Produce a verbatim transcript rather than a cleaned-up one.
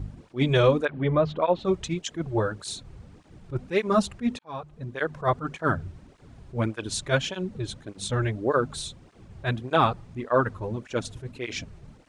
We know that we must also teach good works, but they must be taught in their proper turn, when the discussion is concerning works and not the article of justification.